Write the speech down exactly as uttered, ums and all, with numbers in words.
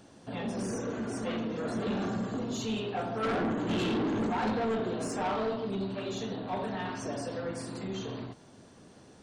Kansas State University. She affirmed the viability of scholarly communication and open access at her institution.